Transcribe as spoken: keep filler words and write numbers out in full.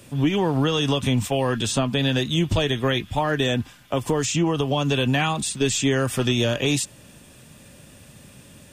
we were really looking forward to something, and that you played a great part in. Of course, you were the one that announced this year for the uh, A C